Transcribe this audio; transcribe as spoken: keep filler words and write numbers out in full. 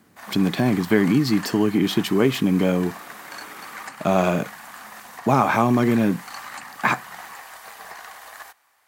in the tank, it's very easy to look at your situation and go, uh, wow, how am I going to,